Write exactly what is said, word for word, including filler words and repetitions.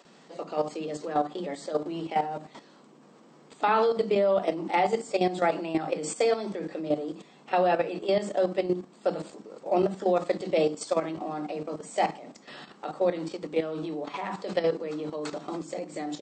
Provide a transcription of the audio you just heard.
difficulty as well here. So we have followed the bill, and as it stands right now, it is sailing through committee. However, it is open for the on the floor for debate starting on April the second. According to the bill, you will have to vote where you hold the homestead exemption.